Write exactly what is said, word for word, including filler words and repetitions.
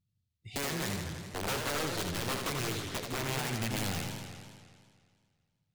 him and the lepers and everything was one ninety-nine.